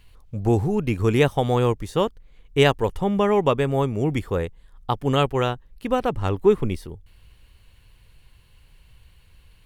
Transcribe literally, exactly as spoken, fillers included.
বহু দীঘলীয়া সময়ৰ পিছত এয়া প্ৰথমবাৰৰ বাবে মই মোৰ বিষয়ে আপোনাৰ পৰা কিবা এটা ভালকৈ শুনিছোঁ।